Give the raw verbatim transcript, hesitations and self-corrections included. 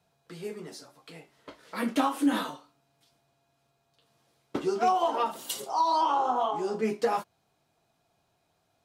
Behaving yourself, okay? I'm tough now! You'll be oh. tough! Oh. You'll be tough!